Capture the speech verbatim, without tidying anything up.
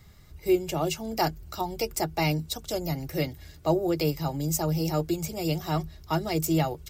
勸阻衝突、抗擊疾病、促進人權、保護地球免受氣候變遷嘅影響、捍衛自由、